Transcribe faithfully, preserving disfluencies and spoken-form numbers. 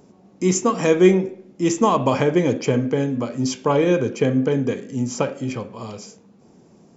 it's not having it's not about having a champion but inspire the champion that inside each of us